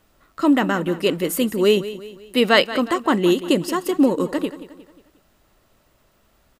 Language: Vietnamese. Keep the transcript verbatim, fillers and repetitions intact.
không đảm bảo điều kiện vệ sinh thú y. Vì vậy, công tác quản lý kiểm soát giết mổ ở các địa